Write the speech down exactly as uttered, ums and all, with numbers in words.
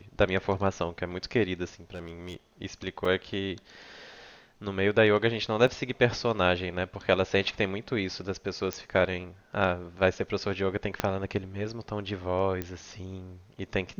da minha formação, que é muito querida assim pra mim, me explicou é que no meio da yoga a gente não deve seguir personagem, né? Porque ela sente que tem muito isso das pessoas ficarem, ah, vai ser professor de yoga, tem que falar naquele mesmo tom de voz, assim, e tem que